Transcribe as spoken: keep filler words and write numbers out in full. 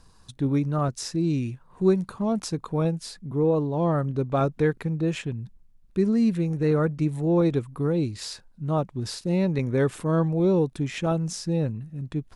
do we not see who in consequence grow alarmed about their condition, believing they are devoid of grace, notwithstanding their firm will to shun sin and to